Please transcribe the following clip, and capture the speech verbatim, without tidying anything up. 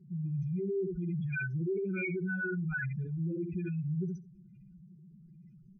بودجه خیلی جذابی ارائه بدن و احترام داره که حدود